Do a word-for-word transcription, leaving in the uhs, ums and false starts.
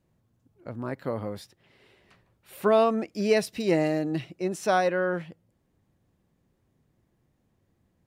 of my co-host from E S P N, insider,